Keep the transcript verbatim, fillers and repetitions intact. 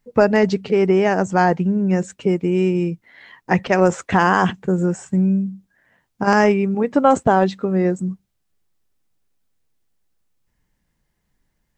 desculpa, né, de querer as varinhas, querer aquelas cartas, assim. Ai, muito nostálgico mesmo.